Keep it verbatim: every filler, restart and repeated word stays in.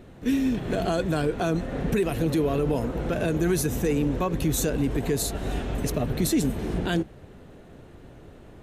Uh, no, um, pretty much I can do what I want, but um, there is a theme. Barbecue certainly, because it's barbecue season. And